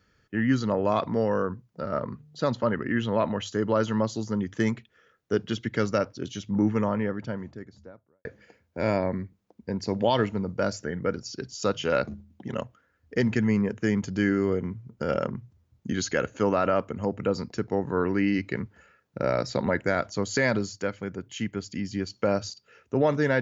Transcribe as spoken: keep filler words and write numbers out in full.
you're using a lot more, um, sounds funny, but you're using a lot more stabilizer muscles than you think, that just because that is just moving on you every time you take a step, right? Um, and so water's been the best thing, but it's it's such a, you know, inconvenient thing to do, and um, you just got to fill that up and hope it doesn't tip over or leak and uh, something like that. So sand is definitely the cheapest, easiest, best. The one thing I